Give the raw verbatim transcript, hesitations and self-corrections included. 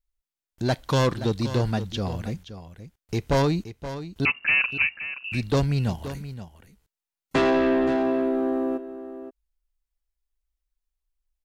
l'accordo di Do maggiore e poi, e poi di Do minore. minore.